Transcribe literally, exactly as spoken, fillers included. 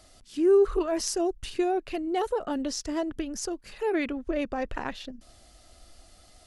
You who are so pure can never understand being so carried away by passion.